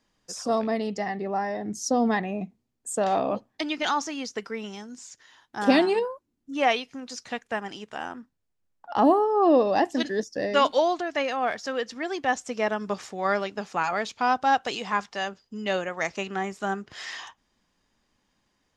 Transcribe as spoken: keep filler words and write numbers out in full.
So hoping. many dandelions, so many. So and you can also use the greens. Can um, you? Yeah, you can just cook them and eat them. Oh, that's but interesting. The older they are, so it's really best to get them before like the flowers pop up, but you have to know to recognize them.